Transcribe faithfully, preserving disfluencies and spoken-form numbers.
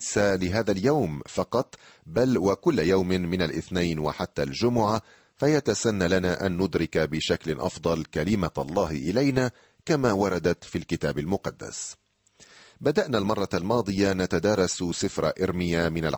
لهذا اليوم فقط، بل وكل يوم من الاثنين وحتى الجمعة، فيتسنى لنا أن ندرك بشكل أفضل كلمة الله إلينا كما وردت في الكتاب المقدس. بدأنا المرة الماضية نتدارس سفر إرميا من